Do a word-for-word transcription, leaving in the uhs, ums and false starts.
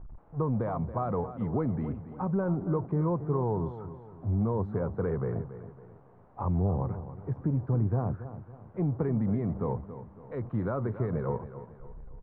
donde Amparo y Wendy hablan lo que otros no se atreven. Amor, espiritualidad, emprendimiento, equidad de género.